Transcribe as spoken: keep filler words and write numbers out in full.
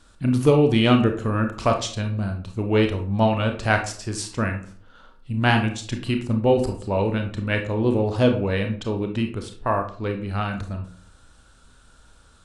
And though the undercurrent clutched him and the weight of Mona taxed his strength, he managed to keep them both afloat and to make a little headway until the deepest part lay behind them.